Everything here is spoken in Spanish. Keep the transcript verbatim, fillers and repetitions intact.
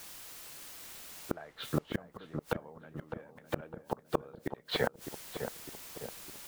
La explosión proyectaba una lluvia de metralla por todas direcciones.